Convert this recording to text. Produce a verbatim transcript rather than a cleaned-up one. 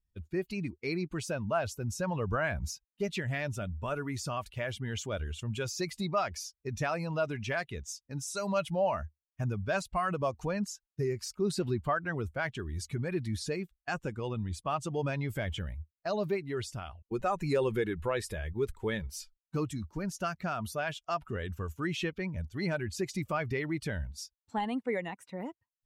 at fifty to eighty percent less than similar brands. Get your hands on buttery soft cashmere sweaters from just sixty bucks, Italian leather jackets, and so much more. And the best part about Quince, they exclusively partner with factories committed to safe, ethical, and responsible manufacturing. Elevate your style without the elevated price tag with Quince. Go to quince.com slash upgrade for free shipping and three sixty-five day returns. Planning for your next trip?